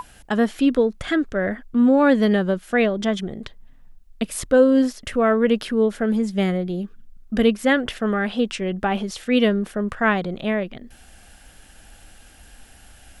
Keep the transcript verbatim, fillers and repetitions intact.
of a feeble temper more than of a frail judgment, exposed to our ridicule from his vanity, but exempt from our hatred by his freedom from pride and arrogance.